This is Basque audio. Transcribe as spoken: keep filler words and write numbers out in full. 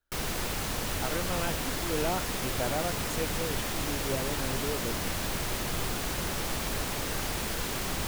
Harremanak dituela eta erabakitzeko eskubidearen alde beti.